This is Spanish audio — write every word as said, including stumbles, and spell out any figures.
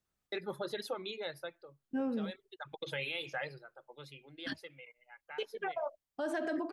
Ser, como ser su amiga, exacto. O sea, No. obviamente tampoco soy gay, ¿sabes? O sea, tampoco si un día se me, acá Sí, se pero, me, o sea, tampoco